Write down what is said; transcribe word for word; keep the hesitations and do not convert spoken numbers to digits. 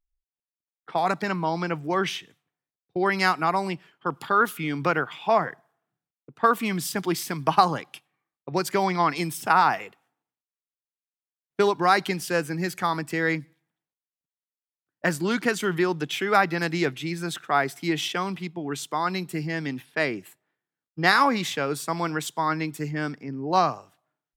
caught up in a moment of worship, pouring out not only her perfume, but her heart. The perfume is simply symbolic of what's going on inside. Philip Ryken says in his commentary, as Luke has revealed the true identity of Jesus Christ, he has shown people responding to him in faith. Now he shows someone responding to him in love.